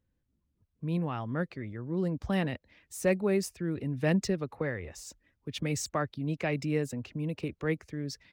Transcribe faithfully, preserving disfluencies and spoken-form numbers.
Meanwhile, Mercury, your ruling planet, segues through inventive Aquarius, which may spark unique ideas and communicate breakthroughs